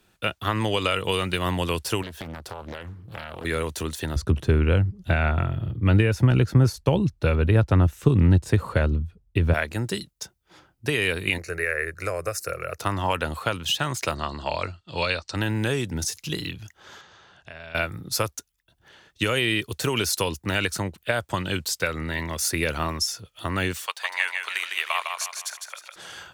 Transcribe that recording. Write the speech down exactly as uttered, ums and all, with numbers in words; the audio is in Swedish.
Han målar, och det man målar otroligt fina tavlor och gör otroligt fina skulpturer. Men det som jag liksom är stolt över, det är att han har funnit sig själv i vägen dit. Det är egentligen det jag är gladast över. Att han har den självkänslan han har och att han är nöjd med sitt liv. Så att jag är otroligt stolt när jag liksom är på en utställning och ser hans... Han har ju fått hänga ut på Liljevalchs.